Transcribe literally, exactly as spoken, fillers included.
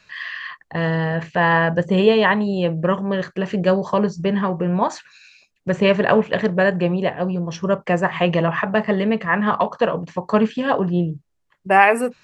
آه فبس هي يعني برغم اختلاف الجو خالص بينها وبين مصر، بس هي في الاول وفي الاخر بلد جميله قوي ومشهوره بكذا حاجه. لو حابه اكلمك عنها اكتر او بتفكري فيها قوليلي. ده عايزة